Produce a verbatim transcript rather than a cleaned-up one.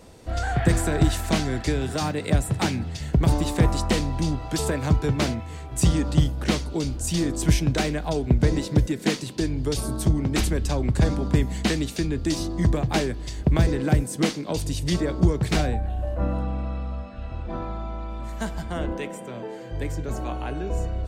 Dexter, ich fange gerade erst an. Mach dich fertig, denn du bist ein Hampelmann. Ziehe die Glock und ziel zwischen deine Augen. Wenn ich mit dir fertig bin, wirst du zu nichts mehr taugen. Kein Problem, denn ich finde dich überall. Meine Lines wirken auf dich wie der Urknall. Haha, Dexter, denkst du, das war alles?